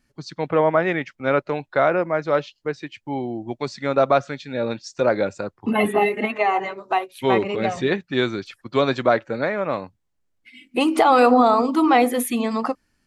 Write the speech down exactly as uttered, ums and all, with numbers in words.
consegui comprar uma maneirinha, tipo, não era tão cara, mas eu acho que vai ser, tipo, vou conseguir andar bastante nela antes de estragar, sabe? Mas vai Porque, agregar, né? O bike vai pô, com agregar. certeza. Tipo, tu anda de bike também ou não? Então, eu ando, mas assim, eu nunca